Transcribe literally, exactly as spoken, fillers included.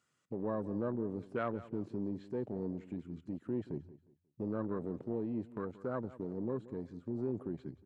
But while the number of establishments in these staple industries was decreasing, the number of employees per establishment in most cases was increasing.